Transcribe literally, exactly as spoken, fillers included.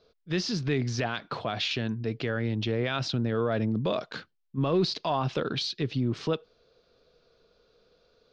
This is the exact question that Gary and Jay asked when they were writing the book. Most authors, if you flip